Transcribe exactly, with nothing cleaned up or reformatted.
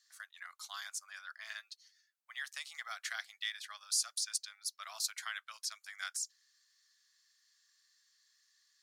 different, you know, clients on the other end. When you're thinking about tracking data through all those subsystems, but also trying to build something that's